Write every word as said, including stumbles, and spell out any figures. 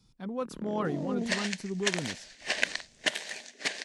And what's more, he wanted to run into the wilderness.